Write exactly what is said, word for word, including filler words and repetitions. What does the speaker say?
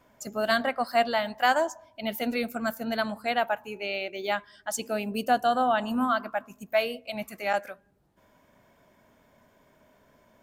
Se podrán recoger las entradas en el Centro de Información de la Mujer a partir de, de ya. Así que os invito a todos, os animo a que participéis en este teatro.